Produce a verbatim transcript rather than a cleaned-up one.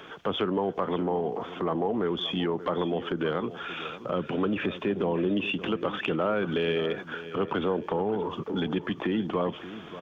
pas seulement au Parlement flamand, mais aussi au Parlement fédéral, euh, pour manifester dans l'hémicycle, parce que là, les représentants, les députés, ils doivent